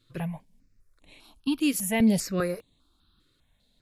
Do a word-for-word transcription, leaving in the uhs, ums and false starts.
Idi iz zemlje svoje